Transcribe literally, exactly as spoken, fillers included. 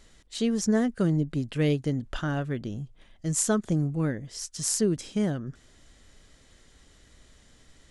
She was not going to be dragged into poverty and something worse to suit him.